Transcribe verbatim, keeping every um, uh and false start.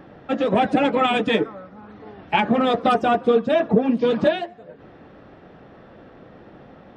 ঘর ছাড়া করা হয়েছে, এখনো অত্যাচার চলছে, খুন চলছে।